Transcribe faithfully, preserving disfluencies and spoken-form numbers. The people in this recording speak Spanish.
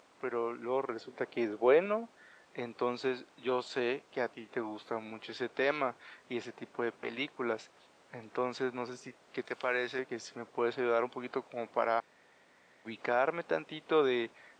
pero luego resulta que es bueno. Entonces yo sé que a ti te gusta mucho ese tema y ese tipo de películas. Entonces no sé si qué te parece, que si me puedes ayudar un poquito como para ubicarme tantito de